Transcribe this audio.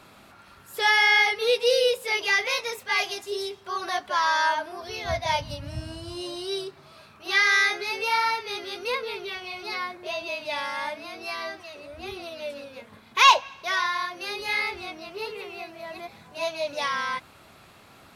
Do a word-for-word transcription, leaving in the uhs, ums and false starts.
Ce midi, se gaver de spaghettis pour ne pas mourir d'anémie. Miam, miam, miam, miam, miam, miam, miam, miam, miam, miam, miam, miam, miam, miam, miam, miam. Hey! Miam, miam, miam, miam, miam, miam, miam, miam, miam, miam, miam.